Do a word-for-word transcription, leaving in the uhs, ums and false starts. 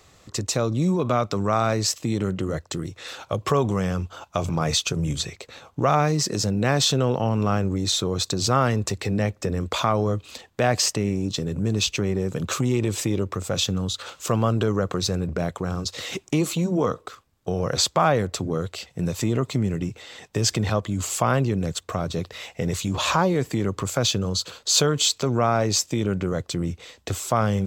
to tell you about the Rise Theater Directory, a program of Maestra Music. Rise is a national online resource designed to connect and empower backstage and administrative and creative theater professionals from underrepresented backgrounds. If you work or aspire to work in the theater community, this can help you find your next project. And if you hire theater professionals, search the Rise Theater Directory to find